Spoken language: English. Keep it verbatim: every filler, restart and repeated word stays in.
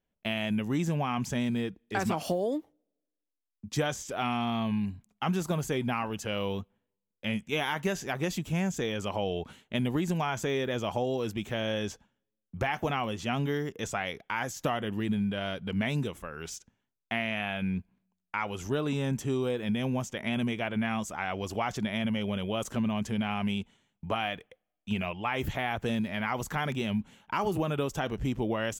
And the reason why I'm saying it is as my, a whole, just um, I'm just gonna say Naruto, and yeah, I guess I guess you can say as a whole. And the reason why I say it as a whole is because back when I was younger, it's like I started reading the the manga first, and I was really into it. And then once the anime got announced, I was watching the anime when it was coming on Toonami, but you know, life happened, and I was kind of getting, I was one of those type of people where it's,